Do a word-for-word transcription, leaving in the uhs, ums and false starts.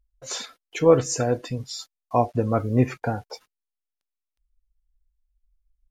Chord settings of the Magnificat.